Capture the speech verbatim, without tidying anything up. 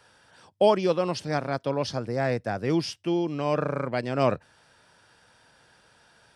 Orio Donostiarra Tolosaldea eta Deustu nor baino nor.